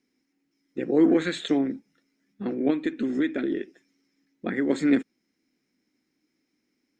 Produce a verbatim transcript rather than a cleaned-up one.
The boy was strong and wanted to retaliate, but he was ineffective.